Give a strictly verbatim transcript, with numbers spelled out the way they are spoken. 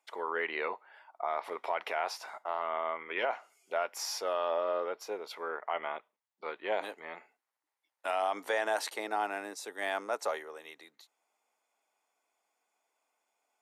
underscore radio uh, for the podcast. Um, but yeah, that's uh, that's it. That's where I'm at. But yeah, yep. man. Um, Van S K nine on Instagram. That's all you really need to